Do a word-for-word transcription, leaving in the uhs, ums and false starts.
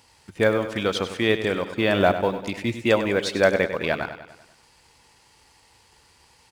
Licenciado en Filosofía y Teología en la Pontificia Universidad Gregoriana.